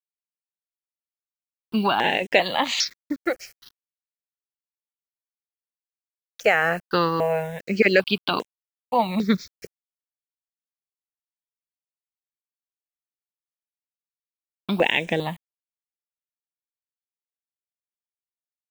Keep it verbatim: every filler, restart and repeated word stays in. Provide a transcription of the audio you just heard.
Guácala. Qué asco. Yo lo quito. Pum. Guácala.